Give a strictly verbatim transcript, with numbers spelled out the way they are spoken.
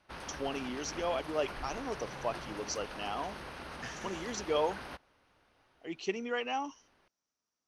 twenty years ago, I'd be like, I don't know what the fuck he looks like now. twenty years ago? Are you kidding me right now?